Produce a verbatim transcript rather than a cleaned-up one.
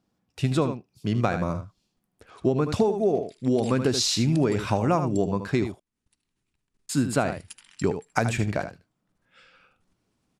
听众明白吗？我们透过我们的行为，好让我们可以自在有安全感。